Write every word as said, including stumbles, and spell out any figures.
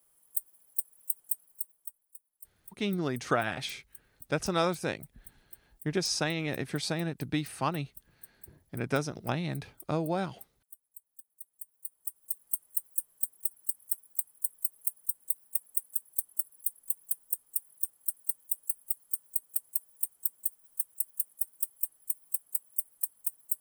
Shockingly trash. That's another thing. You're just saying it. If you're saying it to be funny and it doesn't land, oh well.